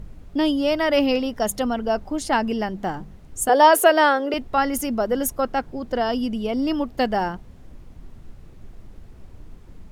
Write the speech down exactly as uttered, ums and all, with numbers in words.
ನಾ ಏನರೇ ಹೇಳಿ ಕಸ್ಟಮರ್‌ಗ ಖುಷ್ ಆಗಿಲ್ಲಂತ ಸಲಾಸಲ ಅಂಗ್ಡಿದ್ ಪಾಲಿಸಿ ಬದಲಸ್ಕೋತ ಕೂತ್ರ ಇದ್ ಯಲ್ಲಿ ಮುಟ್ತದ.